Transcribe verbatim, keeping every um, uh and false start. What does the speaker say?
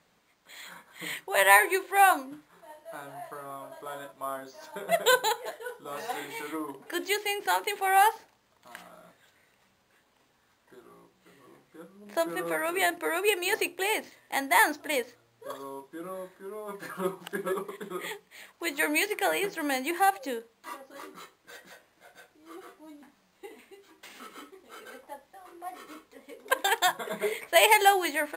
Where are you from? I'm from planet Mars. Lost in Peru. Could you sing something for us? Uh, Peru, Peru, Peru, something Peru, Peruvian, Peruvian music, please. And dance, please. Peru, Peru, Peru, Peru, Peru, Peru. With your musical instrument, you have to. Say hello with your friends.